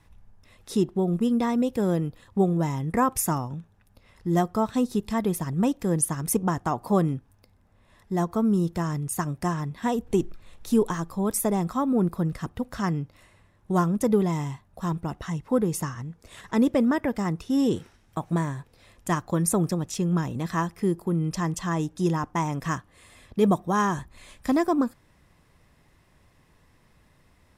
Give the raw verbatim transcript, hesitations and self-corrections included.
ขีดวงวิ่งได้ไม่เกินวงแหวนรอบสองแล้วก็ให้คิดค่าโดยสารไม่เกินสามสิบบาทต่อคนแล้วก็มีการสั่งการให้ติด คิว อาร์ Code แสดงข้อมูลคนขับทุกคันหวังจะดูแลความปลอดภัยผู้โดยสารอันนี้เป็นมาตรการที่ออกมาจากขนส่งจังหวัดเชียงใหม่นะคะคือคุณชาญชัยกีฬาแปลงค่ะได้บอกว่าคณะกรรม